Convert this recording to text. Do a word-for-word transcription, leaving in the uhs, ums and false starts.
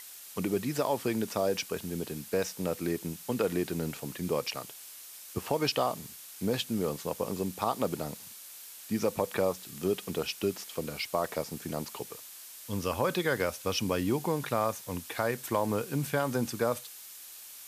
Und über diese aufregende Zeit sprechen wir mit den besten Athleten und Athletinnen vom Team Deutschland. Bevor wir starten, möchten wir uns noch bei unserem Partner bedanken. Dieser Podcast wird unterstützt von der Sparkassen-Finanzgruppe. Unser heutiger Gast war schon bei Joko und Klaas und Kai Pflaume im Fernsehen zu Gast.